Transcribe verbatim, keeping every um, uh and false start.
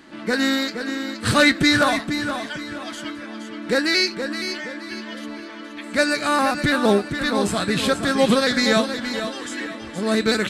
قال لي خايبي لا قال لي قال لك اه بيلو بيلو صاحبي شد بيلو في الغيبيه الله يبارك